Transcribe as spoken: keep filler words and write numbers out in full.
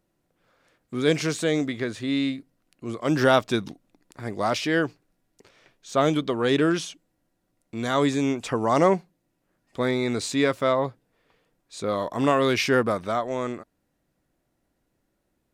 It was interesting because he was undrafted, I think, last year. Signed with the Raiders. Now he's in Toronto, playing in the C F L. So I'm not really sure about that one.